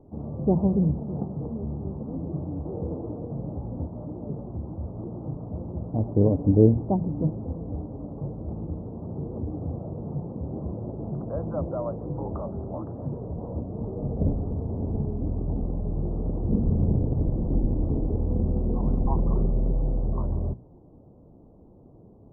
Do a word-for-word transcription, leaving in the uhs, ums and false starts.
然后另起来。好，水往前推。大力点。